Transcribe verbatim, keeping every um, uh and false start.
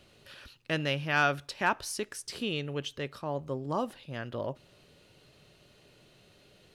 And they have tap sixteen, which they call the love handle.